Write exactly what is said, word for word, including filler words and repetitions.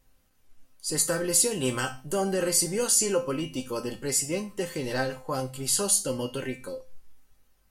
Se estableció en Lima, donde recibió asilo político del presidente general Juan Crisóstomo Torrico.